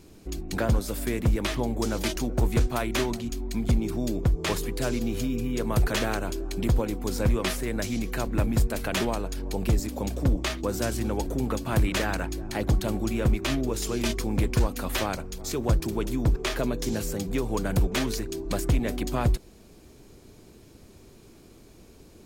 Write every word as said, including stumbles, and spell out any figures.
Ngano za feri ya mtongo na vituko vya paidogi. Mjini huu hospitali ni hii hii ya Makadara, ndipo alipozaliwa Msena. Hii ni kabla Mister Kadwala. Pongezi kwa mkuu, wazazi na wakunga pale idara. Haikutangulia miguu, Waswahili tungetoa kafara. Sio watu wa juu kama kina Sanjoho na nduguze, maskini akipata